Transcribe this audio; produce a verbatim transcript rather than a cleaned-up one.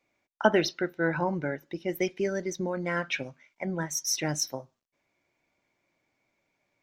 Others prefer home birth because they feel it is more natural and less stressful.